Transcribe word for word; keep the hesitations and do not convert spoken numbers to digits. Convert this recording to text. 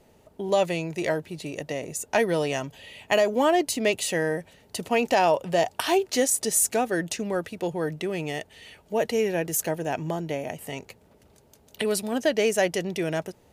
loving the R P G a days. I really am. And I wanted to make sure to point out that I just discovered two more people who are doing it. What day did I discover that? Monday, I think. It was one of the days I didn't do an episode.